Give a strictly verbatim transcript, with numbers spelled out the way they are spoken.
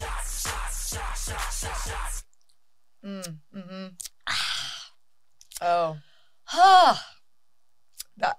Mm, mm-hmm. Oh. That